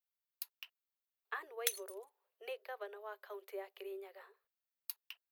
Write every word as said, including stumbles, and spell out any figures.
Anne Waigũrũ nĩ ngavana wa kaũntĩ ya Kirinyaga.